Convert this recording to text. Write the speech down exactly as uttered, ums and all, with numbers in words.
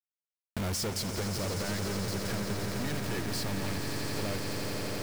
And I said some things out of anger and was attempting to communicate with someone that I